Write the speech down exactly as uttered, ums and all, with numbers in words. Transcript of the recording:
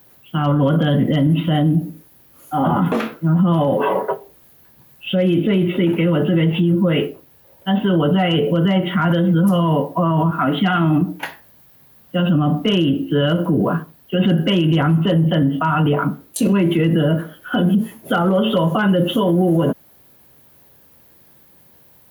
保罗的人生啊、呃，然后所以这一次给我这个机会，但是我在我在查的时候，哦，好像叫什么背折骨啊，就是背梁阵阵发凉，因为觉得很扫罗所犯的错误我。